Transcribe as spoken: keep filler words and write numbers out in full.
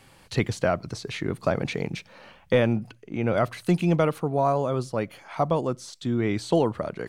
take a stab at this issue of climate change. And, you know, after thinking about it for a while, I was like, how about let's do a solar project?